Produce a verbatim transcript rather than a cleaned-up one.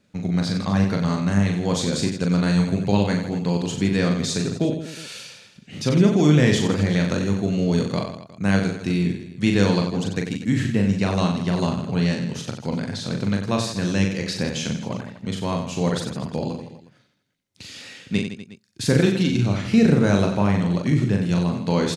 kun mä sen aikanaan näin vuosia sitten, mä näin jonkun polvenkuntoutusvideon, missä joku, se oli joku yleisurheilija tai joku muu, joka näytettiin videolla, kun se teki yhden jalan jalan ojennusta koneessa. Oli tämmöinen klassinen leg extension kone, missä vaan suoristetaan polvi. Niin se ryki ihan hirveällä painolla yhden jalan toista